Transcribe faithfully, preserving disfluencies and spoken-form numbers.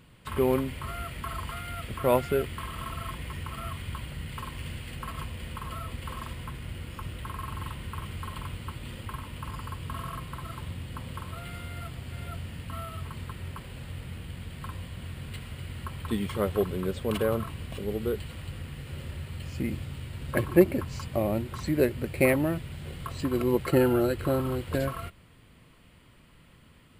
going across it. Did you try holding this one down a little bit? See, I think it's on. See the, the camera? See the little camera icon right there?